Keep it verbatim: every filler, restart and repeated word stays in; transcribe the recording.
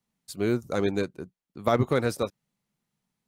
smooth. I mean, the, the Vibecoin has nothing